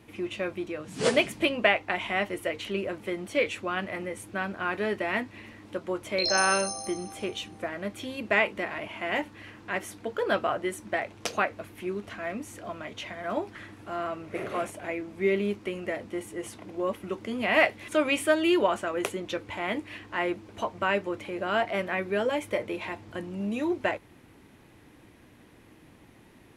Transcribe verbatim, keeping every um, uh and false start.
future videos. The next pink bag I have is actually a vintage one, and it's none other than the Bottega vintage vanity bag that I have. I've spoken about this bag quite a few times on my channel um, because I really think that this is worth looking at. So recently, whilst I was in Japan, I popped by Bottega and I realized that they have a new bag.